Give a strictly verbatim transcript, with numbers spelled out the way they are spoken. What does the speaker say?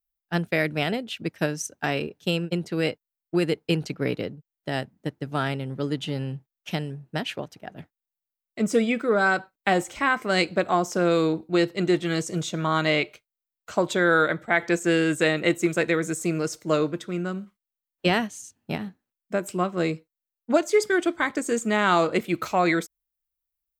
unfair advantage because I came into it with it integrated, that that divine and religion can mesh well together. And so you grew up as Catholic, but also with indigenous and shamanic culture and practices, and it seems like there was a seamless flow between them. Yes, yeah. That's lovely. What's your spiritual practices now, if you call yourself?